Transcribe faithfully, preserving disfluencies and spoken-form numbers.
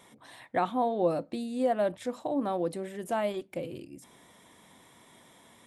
然后我毕业了之后呢，我就是在给